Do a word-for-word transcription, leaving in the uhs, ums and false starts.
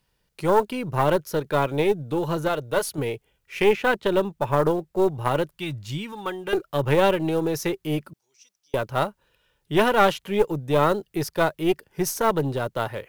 क्योंकि भारत सरकार ने दो हज़ार दस में शेषाचलम पहाड़ों को भारत के जीवमंडल अभयारण्यों में से एक घोषित किया था, यह राष्ट्रीय उद्यान इसका एक हिस्सा बन जाता है।